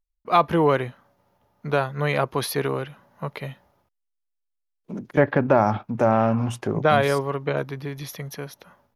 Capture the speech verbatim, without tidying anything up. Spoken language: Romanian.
A priori. Da, nu e a posteriori. Ok. Cred că da, dar nu știu. Da, el vorbea de, de distincția asta.